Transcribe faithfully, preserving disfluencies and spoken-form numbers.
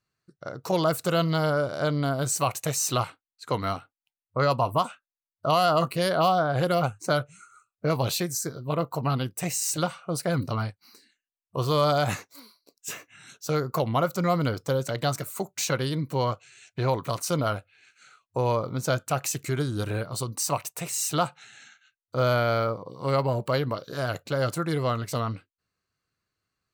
kolla efter en, en, en svart Tesla, så kommer jag. Och jag bara, va? Ja, okej, okay, ja, hejdå. Så här. Och jag bara, shit, vadå, kommer han i Tesla och ska hämta mig? Och så, så kom han efter några minuter, så här, ganska fort körde in på vid hållplatsen där. Och med så här taxikurir, alltså svart Tesla. Uh, och jag bara hoppade in, bara, jäklar, jag trodde det var en, liksom en